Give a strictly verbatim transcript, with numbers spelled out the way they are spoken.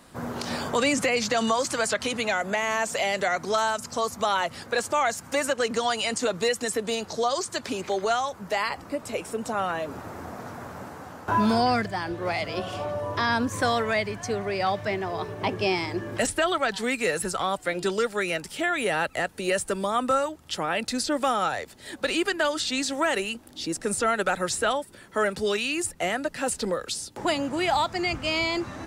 Well, these days, you know, most of us are keeping our masks and our gloves close by. But as far as physically going into a business and being close to people, well, that could take some time. More than ready. I'm so ready to reopen again. Estela Rodriguez is offering delivery and carryout at Fiesta Mambo, trying to survive. But even though she's ready, she's concerned about herself, her employees, and the customers. When we open again,